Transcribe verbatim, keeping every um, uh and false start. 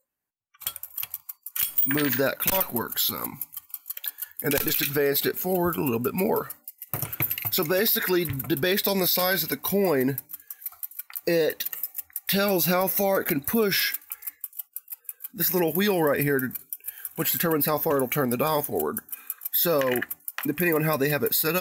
move that clockwork some. And that just advanced it forward a little bit more. So basically, based on the size of the coin, it tells how far it can push this little wheel right here, which determines how far it'll turn the dial forward. So, depending on how they have it set